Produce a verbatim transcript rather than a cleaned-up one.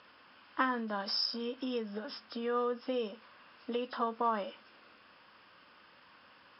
And she is still there, little boy.